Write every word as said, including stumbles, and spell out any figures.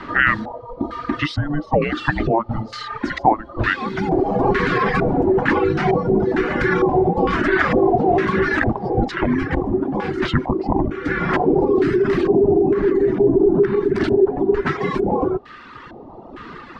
Man, just seeing these souls come apart is it's exciting for me. Super exciting.